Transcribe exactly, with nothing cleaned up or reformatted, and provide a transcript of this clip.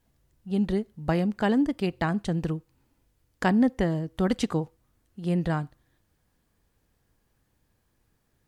என்று பயம் கலந்து கேட்டான் சந்துரு. கன்னத்தை தொடச்சிக்கோ என்றான்.